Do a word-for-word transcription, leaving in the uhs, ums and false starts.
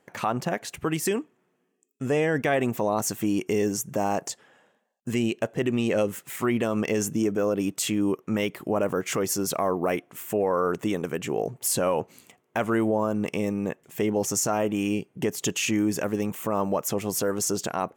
context pretty soon. Their guiding philosophy is that the epitome of freedom is the ability to make whatever choices are right for the individual. So everyone in Fable Society gets to choose everything from what social services to opt